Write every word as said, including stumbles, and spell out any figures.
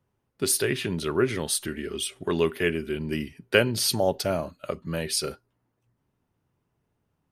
The station's original studios were located in the then small town of Mesa.